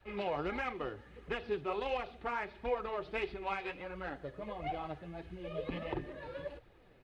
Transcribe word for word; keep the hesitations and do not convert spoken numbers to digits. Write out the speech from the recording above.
More. Remember, this is the lowest priced four-door station wagon in America. Come on, Jonathan, let's move it.